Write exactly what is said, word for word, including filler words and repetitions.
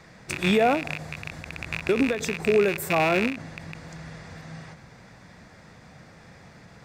ihr irgendwelche Kohle zahlen,